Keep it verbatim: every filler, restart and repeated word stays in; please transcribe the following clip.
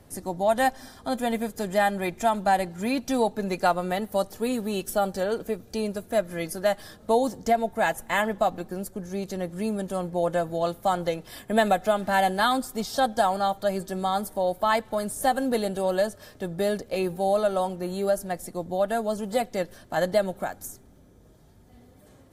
Mexico border. On the twenty-fifth of January, Trump had agreed to open the government for three weeks until fifteenth of February so that both Democrats and Republicans could reach an agreement on border wall funding. Remember, Trump had announced the shutdown after his demands for five point seven billion dollars to build a wall along the U S Mexico border was rejected by the Democrats.